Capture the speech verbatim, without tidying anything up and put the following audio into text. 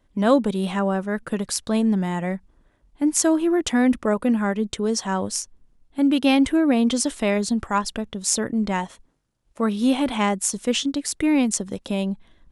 Nobody, however, could explain the matter, and so he returned broken-hearted to his house, and began to arrange his affairs in prospect of certain death, for he had had sufficient experience of the king